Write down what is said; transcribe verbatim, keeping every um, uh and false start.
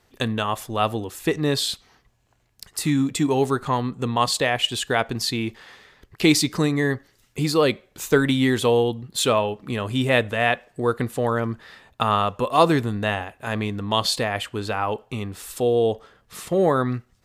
enough level of fitness to to overcome the mustache discrepancy. Casey Klinger, he's like thirty years old, so, you know, he had that working for him. Uh, but other than that, I mean, the mustache was out in full form.